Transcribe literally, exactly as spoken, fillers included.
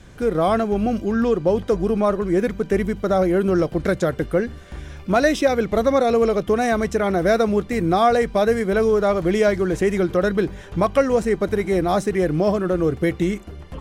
இராணுவமும் உள்ளூர் பௌத்த குருமார்களும் எதிர்ப்பு தெரிவிப்பதாக எழுந்துள்ள குற்றச்சாட்டுக்கள், மலேசியாவில் பிரதமர் அலுவலக துணை அமைச்சரான வேதமூர்த்தி நாளை பதவி விலகுவதாக வெளியாகியுள்ள செய்திகள் தொடர்பில் மக்கள் ஓசை பத்திரிகையின் ஆசிரியர் மோகனுடன் ஒரு பேட்டி.